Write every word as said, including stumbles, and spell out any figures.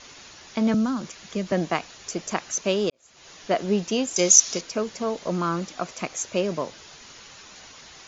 an amount given back to taxpayers that reduces the total amount of tax payable.